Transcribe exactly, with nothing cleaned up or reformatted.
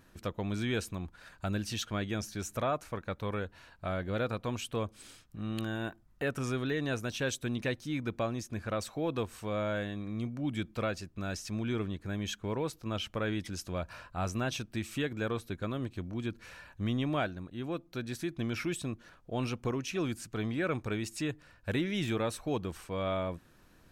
в таком известном аналитическом агентстве Stratfor, которые э, говорят о том, что э, это заявление означает, что никаких дополнительных расходов э, не будет тратить на стимулирование экономического роста наше правительство, а значит, эффект для роста экономики будет минимальным. И вот действительно Мишустин, он же поручил вице-премьерам провести ревизию расходов э,